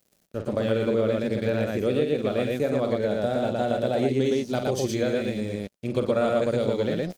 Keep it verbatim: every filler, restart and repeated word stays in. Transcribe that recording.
Los compañeros de Cope Valencia que empiezan a decir, oye, que el Valencia no va a querer tal, tal, tal, tal. Ahí veis la posibilidad de incorporar a Jorge Coquelin.